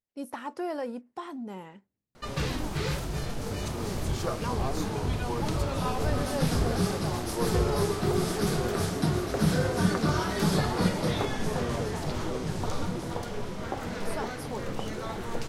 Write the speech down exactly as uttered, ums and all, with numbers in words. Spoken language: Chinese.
你答对了一半呢。像那我是我算错的。